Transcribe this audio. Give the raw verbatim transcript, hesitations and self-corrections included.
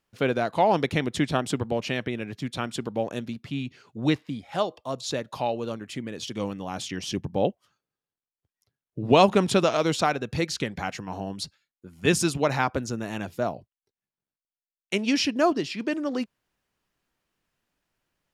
of that call and became a two-time Super Bowl champion and a two-time Super Bowl M V P with the help of said call with under two minutes to go in the last year's Super Bowl. Welcome to the other side of the pigskin, Patrick Mahomes. This is what happens in the N F L. And you should know this. You've been in the league